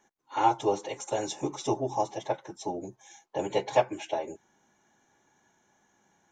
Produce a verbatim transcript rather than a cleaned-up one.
Arthur ist extra ins höchste Hochhaus der Stadt gezogen, damit er Treppen steigen kann.